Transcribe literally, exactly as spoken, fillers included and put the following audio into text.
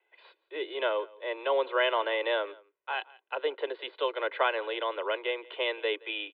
you know, and no one's ran on A and M. I, I think Tennessee's still going to try and lead on the run game. Can they be